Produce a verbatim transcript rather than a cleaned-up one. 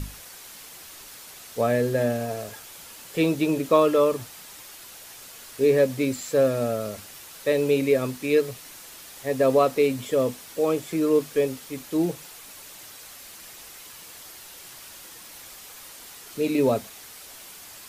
While uh, changing the color, we have this uh, ten milliampere and a wattage of zero point zero two two milliwatt.